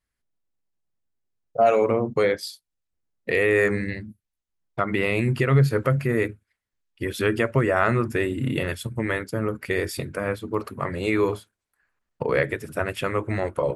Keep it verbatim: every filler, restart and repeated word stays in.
Claro, bro, pues em, también quiero que sepas que, que yo estoy aquí apoyándote y en esos momentos en los que sientas eso por tus amigos o vea que te están echando como para